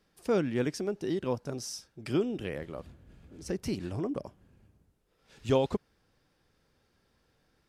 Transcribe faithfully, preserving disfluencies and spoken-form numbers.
följer liksom inte idrottens grundregler. Säg till honom då. Jag kom...